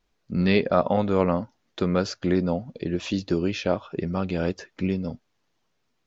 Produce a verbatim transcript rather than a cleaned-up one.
Né à Enderlin, Thomas Glennan est le fils de Richard et Margaret Glennan.